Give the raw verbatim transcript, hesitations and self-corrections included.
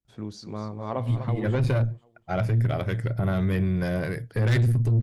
فلوس، ما ما اعرفش يا احول. باشا، على فكرة على فكرة أنا من آه، قرايتي في الطب